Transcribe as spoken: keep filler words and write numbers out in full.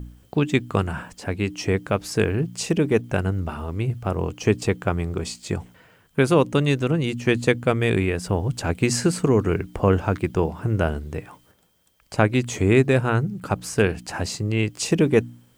꾸짖거나 자기 죄값을 치르겠다는 마음이 바로 죄책감인 것이지요. 그래서 어떤 이들은 이 죄책감에 의해서 자기 스스로를 벌하기도 한다는데요. 자기 죄에 대한 값을 자신이 치르겠다